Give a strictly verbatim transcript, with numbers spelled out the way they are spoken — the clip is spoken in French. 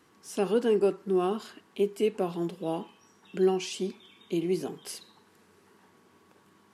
Sa redingote noire était par endroits blanchie et luisante.